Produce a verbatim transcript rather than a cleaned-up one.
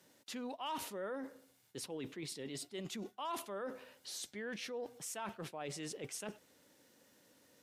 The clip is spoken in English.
to offer, this holy priesthood, is then to offer spiritual sacrifices acceptable